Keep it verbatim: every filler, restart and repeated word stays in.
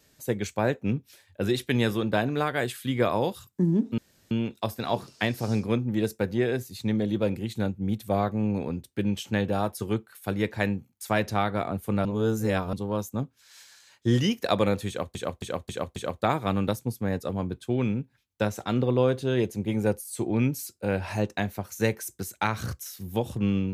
sehr gespalten. Also ich bin ja so in deinem Lager, ich fliege auch. Mhm. Aus den auch einfachen Gründen, wie das bei dir ist. Ich nehme mir lieber in Griechenland einen Mietwagen und bin schnell da, zurück, verliere keine zwei Tage an von der Röse und sowas, ne? Liegt aber natürlich auch, auch, auch, auch, auch, auch daran, und das muss man jetzt auch mal betonen, dass andere Leute jetzt im Gegensatz zu uns äh, halt einfach sechs bis acht Wochen